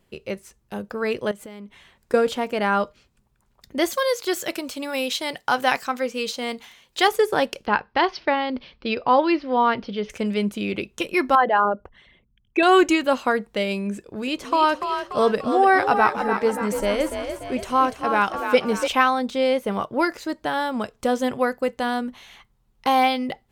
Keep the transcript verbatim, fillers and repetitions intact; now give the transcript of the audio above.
It's a great listen. Go check it out. This one is just a continuation of that conversation, just as like that best friend that you always want to just convince you to get your butt up, go do the hard things. We talk, we talk a little bit more, more about, about her businesses. businesses. We talk, we talk about, about fitness challenges and what works with them, what doesn't work with them. And